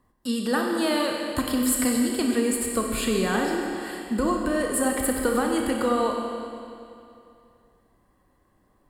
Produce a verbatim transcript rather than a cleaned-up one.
I dla mnie takim wskaźnikiem, że jest to przyjaźń, byłoby zaakceptowanie tego